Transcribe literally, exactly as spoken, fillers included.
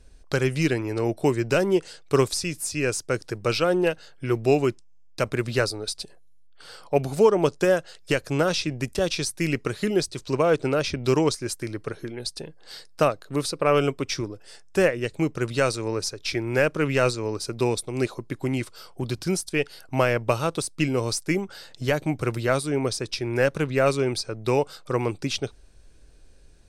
перевірені наукові дані про всі ці аспекти бажання, любові та прив'язаності. Обговоримо те, як наші дитячі стилі прихильності впливають на наші дорослі стилі прихильності. Так, ви все правильно почули. Те, як ми прив'язувалися чи не прив'язувалися до основних опікунів у дитинстві, має багато спільного з тим, як ми прив'язуємося чи не прив'язуємося до романтичних